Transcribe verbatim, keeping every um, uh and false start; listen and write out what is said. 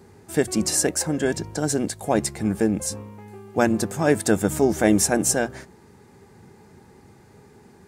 fifty to six hundred doesn't quite convince. When deprived of a full-frame sensor,